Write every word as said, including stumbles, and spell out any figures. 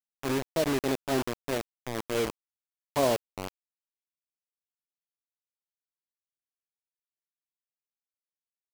and you're suddenly going to find yourself uh, very hard.